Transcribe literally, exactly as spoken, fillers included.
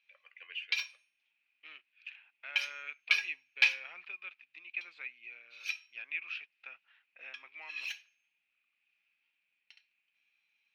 لا ما تكملش فيها. امم آه طيب آه هل تقدر تديني كده زي آه يعني ايه روشتة، آه مجموعة من